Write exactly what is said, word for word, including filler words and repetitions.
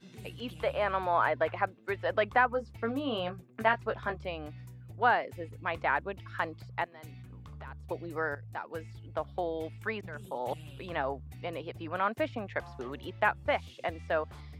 eat the animal. I'd like have like that was for me. That's what hunting was. Is my dad would hunt, and then that's what we were. That was the whole freezer full, you know. And if he went on fishing trips, we would eat that fish. And so